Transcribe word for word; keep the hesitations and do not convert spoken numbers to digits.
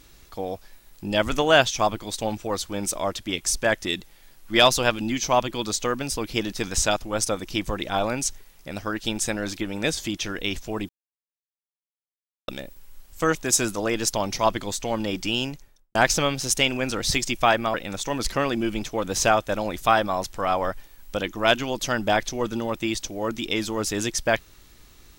Nevertheless, tropical storm force winds are to be expected. We also have a new tropical disturbance located to the southwest of the Cape Verde Islands, and the Hurricane Center is giving this feature a forty percent. First, this is the latest on Tropical Storm Nadine. Maximum sustained winds are sixty-five miles per hour, and the storm is currently moving toward the south at only five miles per hour, but a gradual turn back toward the northeast toward the Azores is expected.